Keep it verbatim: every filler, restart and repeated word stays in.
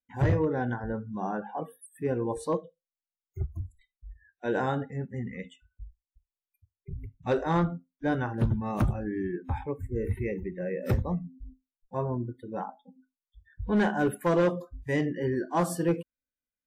هاي ولا نعلم مع الحرف في الوسط. الآن إم إن إتش. الآن لا نعلم ما الأحرف في البداية أيضا ومن بتبعتهم. هنا الفرق بين الأسرك